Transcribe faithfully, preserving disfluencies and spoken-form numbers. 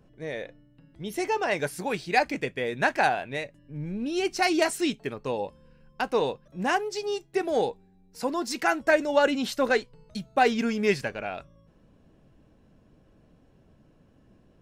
ね、店構えがすごい開けてて、中ね、見えちゃいやすいってのと、あと、何時に行っても、その時間帯の割に人が い, いっぱいいるイメージだから、